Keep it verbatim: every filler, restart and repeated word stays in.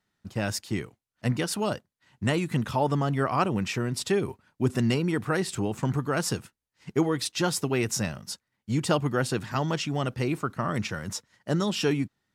Podcast Q. And guess what? Now you can call them on your auto insurance too with the Name Your Price tool from Progressive. It works just the way it sounds. You tell Progressive how much you want to pay for car insurance, and they'll show you